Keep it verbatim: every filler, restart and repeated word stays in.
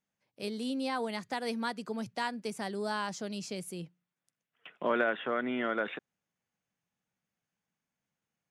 En línea, buenas tardes Mati, ¿cómo están? Te saluda Johnny y Jessy. Hola Johnny, hola Jessy.